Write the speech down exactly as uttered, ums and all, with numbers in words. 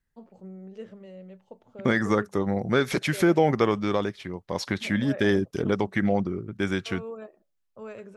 pour me lire mes, mes propres documents. Exactement. Mais fais- tu fais donc de la, de la lecture parce que tu lis Ouais, tes, tes- les exactement. documents de, des études. Euh, ouais, ouais,